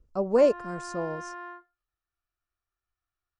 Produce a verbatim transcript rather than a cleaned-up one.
Awake, our souls!